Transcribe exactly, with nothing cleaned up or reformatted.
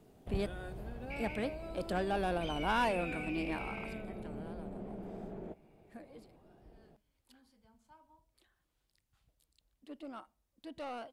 E après, et tralalala, e on revenait à... Non si danzavo? Tutta una... Tutta...